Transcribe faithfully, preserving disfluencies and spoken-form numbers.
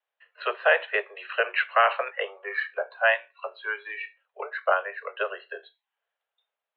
Zurzeit werden die Fremdsprachen Englisch, Latein, Französisch und Spanisch unterrichtet.